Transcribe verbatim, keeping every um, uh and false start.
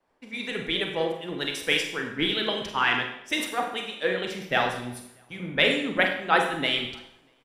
If you that have been involved in the Linux space for a really long time, since roughly the early two thousands, you may recognize the name